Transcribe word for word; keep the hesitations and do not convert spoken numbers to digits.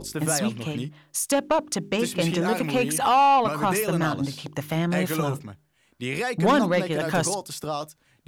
en Sweet Cake step up to bake and deliver cakes all across the mountain to keep the family afloat. One regular customer